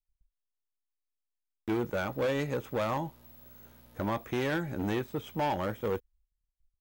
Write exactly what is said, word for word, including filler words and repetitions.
Do it that way as well. Come up here, and these are smaller, so it's